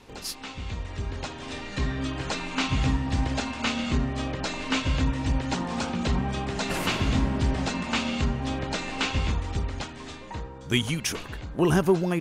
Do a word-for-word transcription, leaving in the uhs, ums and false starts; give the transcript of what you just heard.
The U-Truck will have a wide